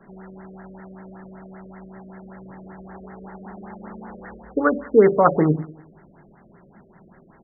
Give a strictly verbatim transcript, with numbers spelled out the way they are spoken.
So let's see if I can